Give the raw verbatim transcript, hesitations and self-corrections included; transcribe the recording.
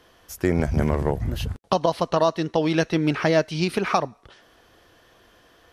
فلسطين نحن من روح. قضى فترات طويلة من حياته في الحرب،